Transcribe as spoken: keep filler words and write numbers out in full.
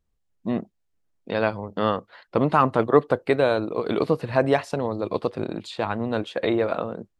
مم. يا لهوي اه. طب انت عن تجربتك كده، ال- القطط الهادية احسن ولا القطط الشعنونة الشقية بقى؟